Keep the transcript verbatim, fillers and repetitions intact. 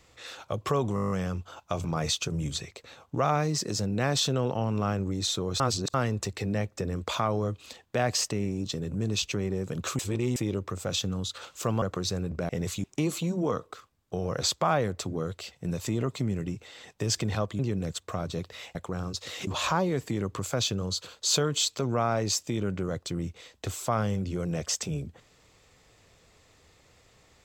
a program of Maestro Music. Rise is a national online resource designed to connect and empower backstage and administrative and creative theater professionals from represented back. And if you if you work or aspire to work in the theater community, this can help you in your next project. Backgrounds. You hire theater professionals, search the Rise Theater Directory to find your next team.